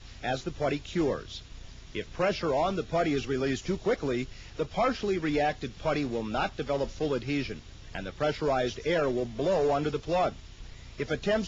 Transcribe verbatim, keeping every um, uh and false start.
as the putty cures. If pressure on the putty is released too quickly, the partially reacted putty will not develop full adhesion, and the pressurized air will blow under the plug. If attempts